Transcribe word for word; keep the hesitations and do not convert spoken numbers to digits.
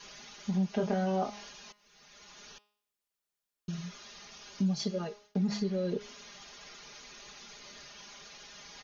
本当だ。面白い。面白い。